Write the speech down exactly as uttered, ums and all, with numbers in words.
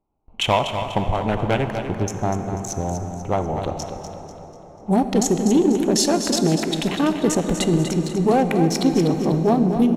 Chalk from Partner Acrobatics, but this time it's uh, drywall dust. What does it mean for circus makers to have this opportunity to work in the studio for one week?